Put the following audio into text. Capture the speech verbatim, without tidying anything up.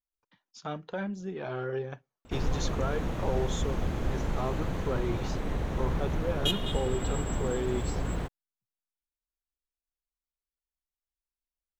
Sometimes the area is described also as Alden Place or Hadrianopolitan Place.